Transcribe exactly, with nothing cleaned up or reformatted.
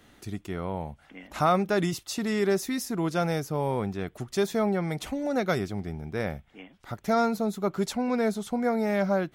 드릴게요. 예. 다음 달 이십칠일에 스위스 로잔에서 이제 국제수영연맹 청문회가 예정돼 있는데 예. 박태환 선수가 그 청문회에서 소명해야 할